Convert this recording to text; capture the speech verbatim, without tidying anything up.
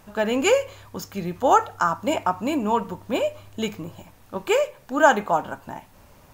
करेंगे उसकी रिपोर्ट आपने अपनी नोटबुक में लिखनी है। ओके, पूरा रिकॉर्ड रखना है।